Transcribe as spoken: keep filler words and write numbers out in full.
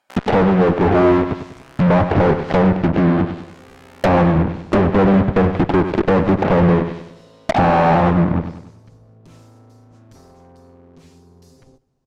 telling of the whole matter it's trying to do. Um, we're very sensitive to every kind of um,